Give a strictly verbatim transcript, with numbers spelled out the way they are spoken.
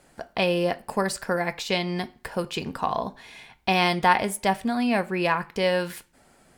a course correction coaching call. And that is definitely a reactive